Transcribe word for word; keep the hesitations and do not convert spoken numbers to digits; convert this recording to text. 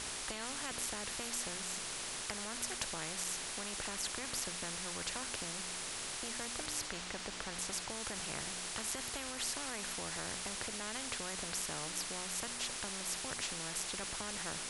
They all had sad faces, and once or twice, when he passed groups of them who were talking, he heard them speak of the Princess Goldenhair, as if they were sorry for her and could not enjoy themselves while such a misfortune rested upon her.